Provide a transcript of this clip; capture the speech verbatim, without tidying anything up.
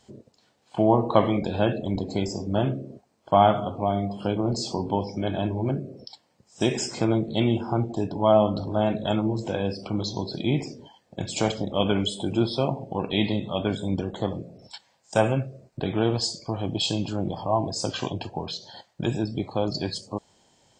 four. Covering the head in the case of men. five. Applying fragrance for both men and women. six. Killing any hunted wild land animals that is permissible to eat, instructing others to do so, or aiding others in their killing. seven. The gravest prohibition during ihram is sexual intercourse. This is because it's